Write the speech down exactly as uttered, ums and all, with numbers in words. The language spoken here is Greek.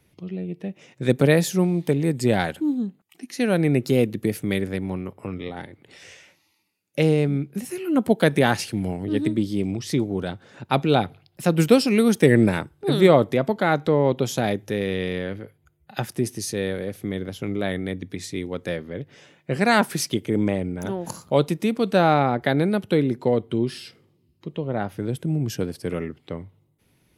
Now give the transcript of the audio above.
πώς λέγεται, the press room dot g r. Mm-hmm. Δεν ξέρω αν είναι και έντυπη εφημερίδα ή μόνο online. Ε, δεν θέλω να πω κάτι άσχημο mm-hmm. για την πηγή μου, σίγουρα. Απλά θα τους δώσω λίγο στερνά. Mm. Διότι από κάτω το site ε, αυτής της ε, εφημερίδας online, εν ντι πι σι, whatever, γράφει συγκεκριμένα oh. ότι τίποτα, κανένα από το υλικό τους. Πού το γράφει, δώστε μου μισό δευτερόλεπτο.